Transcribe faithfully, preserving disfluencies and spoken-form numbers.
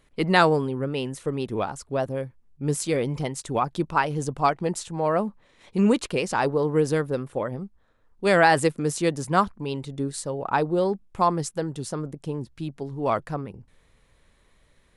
It now only remains for me to ask whether Monsieur intends to occupy his apartments tomorrow, in which case I will reserve them for him, whereas if Monsieur does not mean to do so, I will promise them to some of the king's people who are coming."